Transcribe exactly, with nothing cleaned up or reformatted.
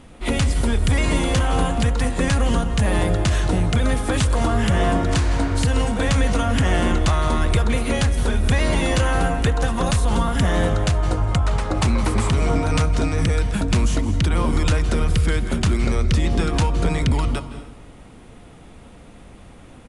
Hits förvirrad, vet inte hur hon har tänkt. Hon ber mig först komma hem, sen hon ber mig dra hem. ah, Jag blir helt förvirrad, vet inte vad som har hänt. Hon är försvunnen när natten är het. noll tjugotre och vi längtar en fet. Lugna tider, vapen i gårda.